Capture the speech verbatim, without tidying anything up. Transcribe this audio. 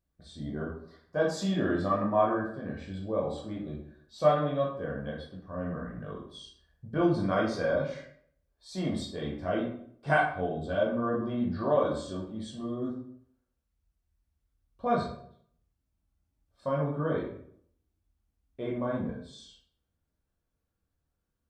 Cedar. That cedar is on a moderate finish as well, sweetly, sidling up there next to primary notes. Builds a nice ash. Seams stay tight. Cap holds admirably. Draws silky smooth. Pleasant. Final grade. A minus.